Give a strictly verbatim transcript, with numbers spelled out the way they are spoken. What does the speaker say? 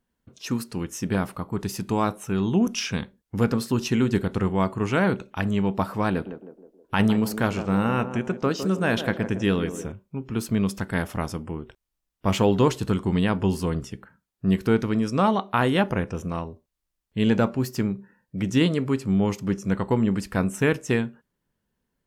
чувствовать себя в какой-то ситуации лучше, в этом случае люди, которые его окружают, они его похвалят. Они ему скажут: а, ты-то точно знаешь, как это делается. Ну, плюс-минус такая фраза будет. Пошел дождь, и только у меня был зонтик. Никто этого не знал, а я про это знал. Или, допустим, где-нибудь, может быть, на каком-нибудь концерте